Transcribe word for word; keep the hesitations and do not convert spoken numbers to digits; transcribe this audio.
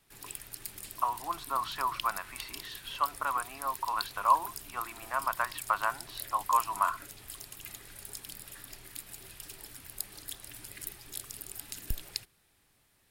Alguns dels seus beneficis són prevenir el colesterol i eliminar metalls pesants del cos humà.